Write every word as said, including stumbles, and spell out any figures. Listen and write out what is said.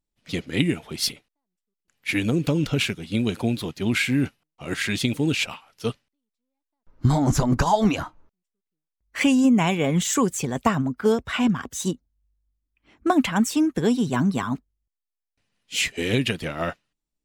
也没人会信，只能当他是个因为工作丢失而失心疯的傻子。孟总高明。黑衣男人竖起了大拇哥拍马屁。孟长青得意洋洋，学着点儿，